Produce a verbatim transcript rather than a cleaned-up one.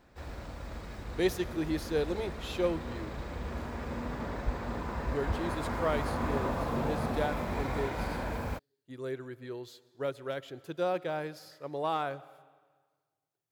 Basically, he said, let me show you where Jesus Christ is in his death and his, he later reveals, resurrection. Ta-da, guys, I'm alive.